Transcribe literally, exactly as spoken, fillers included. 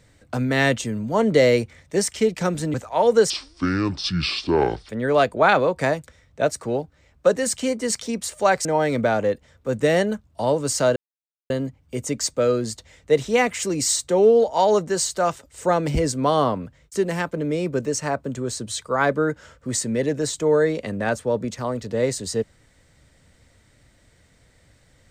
Imagine one day this kid comes in with all this fancy stuff. And you're like, wow, okay, that's cool. But this kid just keeps flexing, annoying about it. But then all of a sudden, it's exposed that he actually stole all of this stuff from his mom. This didn't happen to me, but this happened to a subscriber who submitted this story, and that's what I'll be telling today. So sit